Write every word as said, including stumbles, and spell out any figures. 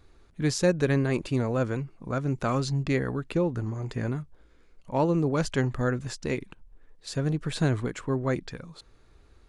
It is said that in nineteen eleven, eleven thousand deer were killed in Montana, all in the western part of the state, seventy percent of which were whitetails.